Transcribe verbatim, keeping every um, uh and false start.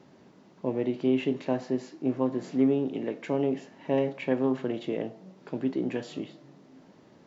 for mediation classes involve the slimming electronics hair travel furniture and computer industries